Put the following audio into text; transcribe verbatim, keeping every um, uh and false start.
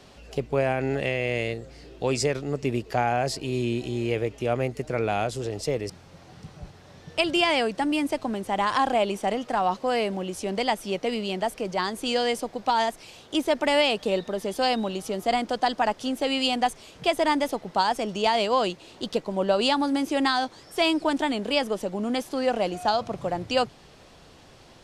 que puedan eh, hoy ser notificadas y, y efectivamente trasladadas a sus enseres. El día de hoy también se comenzará a realizar el trabajo de demolición de las siete viviendas que ya han sido desocupadas y se prevé que el proceso de demolición será en total para quince viviendas que serán desocupadas el día de hoy y que, como lo habíamos mencionado, se encuentran en riesgo según un estudio realizado por Corantioquia.